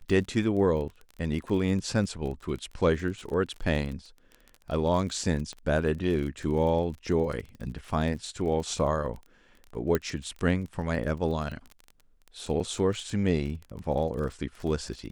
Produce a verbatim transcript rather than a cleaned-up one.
dead to the world and equally insensible to its pleasures or its pains, I long since bade adieu to all joy and defiance to all sorrow, but what should spring from my Evelina, sole source to me of all earthly felicity.